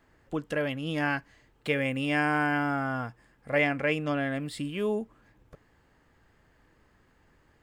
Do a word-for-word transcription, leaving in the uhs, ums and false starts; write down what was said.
Pultre venía, que venía Ryan Reynolds en el M C U.